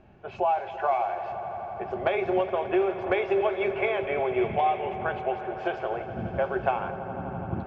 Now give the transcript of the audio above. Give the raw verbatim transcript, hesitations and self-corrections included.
The slightest tries. It's amazing what they'll do. It's amazing what you can do when you apply those principles consistently every time.